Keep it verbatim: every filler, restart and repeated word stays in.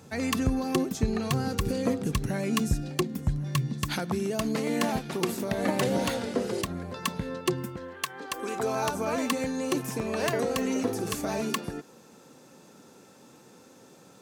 I do what you know I paid the price. I be a miracle forever. We go avoid anything, we go lead to fight.